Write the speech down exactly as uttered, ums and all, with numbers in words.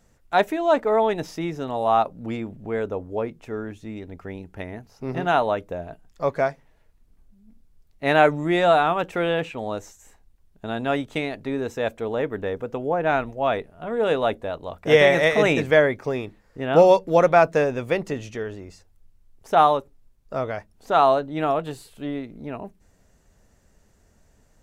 I feel like early in the season a lot we wear the white jersey and the green pants, mm-hmm. and I like that. Okay. And I really, I'm a traditionalist, and I know you can't do this after Labor Day, but the white on white, I really like that look. I yeah, think it's clean. It's very clean. You know. Well, what about the the vintage jerseys? Solid. Okay. Solid. You know, just you, you know.